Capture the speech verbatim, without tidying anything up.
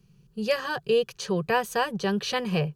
यह एक छोटा सा जंक्शन है।